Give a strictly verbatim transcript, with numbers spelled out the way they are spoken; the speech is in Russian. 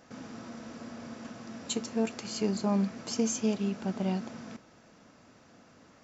четвертый сезон все серии подряд